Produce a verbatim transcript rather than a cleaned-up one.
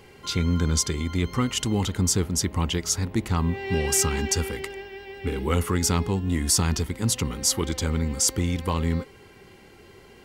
Qing dynasty, the approach to water conservancy projects had become more scientific. There were, for example, new scientific instruments for determining the speed, volume,